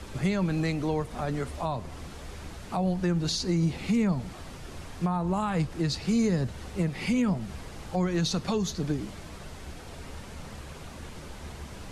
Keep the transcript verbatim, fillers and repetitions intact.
Him and then glorifying your Father. I want them to see Him. My life is hid in Him, or it is supposed to be.